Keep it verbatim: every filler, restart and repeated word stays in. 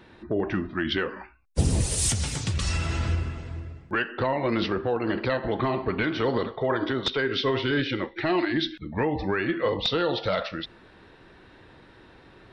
four two three zero. Rick Collin is reporting at Capital Confidential that according to the State Association of Counties, the growth rate of sales tax receipts